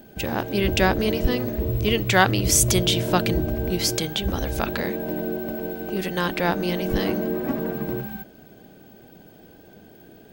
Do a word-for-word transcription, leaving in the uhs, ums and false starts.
Drop? You didn't drop me anything? You didn't drop me, you stingy fucking... You stingy motherfucker. You did not drop me anything.